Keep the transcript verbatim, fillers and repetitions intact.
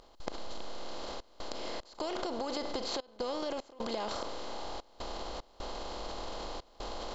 сколько будет пятьсот долларов в рублях